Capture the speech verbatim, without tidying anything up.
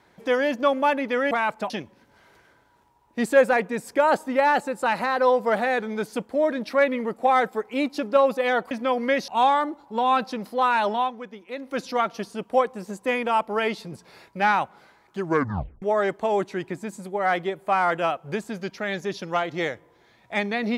If there is no money, there is craft. He says, I discussed the assets I had overhead and the support and training required for each of those aircraft. There is no mission. Arm, launch, and fly, along with the infrastructure support to sustained operations. Now, get ready. Warrior poetry, because this is where I get fired up. This is the transition right here. And then he